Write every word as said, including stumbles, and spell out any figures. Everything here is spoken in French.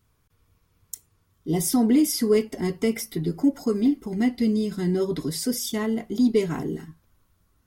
L'Assemblée souhaite un texte de compromis pour maintenir un ordre social libéral.